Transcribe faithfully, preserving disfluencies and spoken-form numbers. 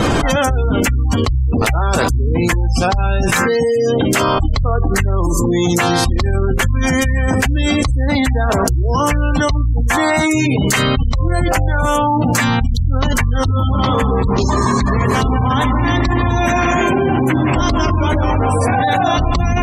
I guess I said, but no queen to share it with me. And I wanna know today, let it know, let it know. And I might not know, but I don't know.